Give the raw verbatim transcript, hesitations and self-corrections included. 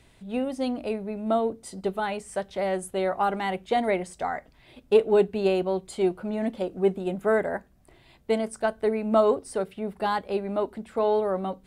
Using a remote device such as their automatic generator start, it would be able to communicate with the inverter. Then it's got the remote, so if you've got a remote control or remote